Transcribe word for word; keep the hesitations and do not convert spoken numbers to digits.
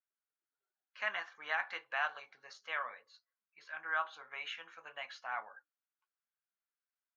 Kenneth reacted badly to the steroids. He's under observation for the next hour.